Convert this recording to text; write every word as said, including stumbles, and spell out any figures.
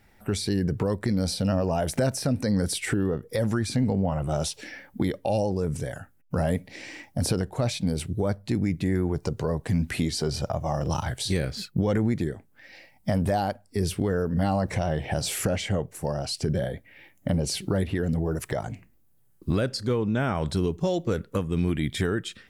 The brokenness in our lives, that's something that's true of every single one of us. We all live there, right? And so the question is, what do we do with the broken pieces of our lives? Yes. What do we do? And that is where Malachi has fresh hope for us today. And it's right here in the Word of God. Let's go now to the pulpit of the Moody Church